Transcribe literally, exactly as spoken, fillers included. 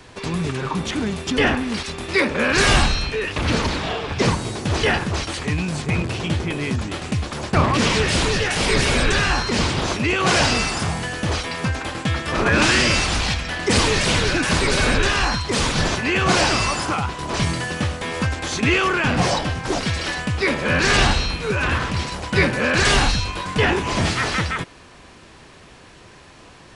本来ならこっちから行っちゃう。全然効いてねえぜ。死ねよな。俺はね死ねよな。死ねよな。